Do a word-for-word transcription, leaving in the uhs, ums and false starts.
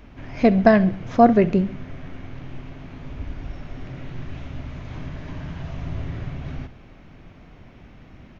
Headband for wedding.